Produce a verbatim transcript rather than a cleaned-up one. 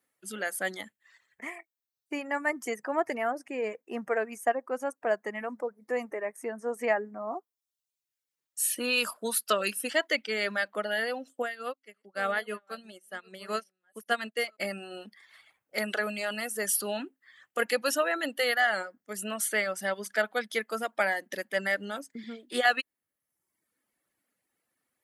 su lasaña. Sí, no manches, cómo teníamos que improvisar cosas para tener un poquito de interacción social, ¿no? Sí, justo. Y fíjate que me acordé de un juego que jugaba yo con mis amigos justamente en, en reuniones de Zoom, porque pues obviamente era, pues no sé, o sea, buscar cualquier cosa para entretenernos. Uh-huh. Y había